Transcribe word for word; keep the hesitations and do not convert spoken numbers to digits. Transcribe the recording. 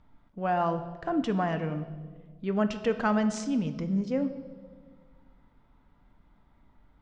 Well, come to my room. You wanted to come and see me, didn't you?